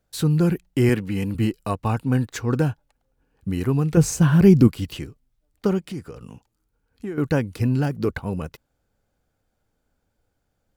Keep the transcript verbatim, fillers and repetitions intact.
सुन्दर Airbnb apartment छोड्दा मेरो मन त साह्रै दुखी थियो, तर के गर्नु, यो एउटा घिनलाग्दो ठाउँमा थियो।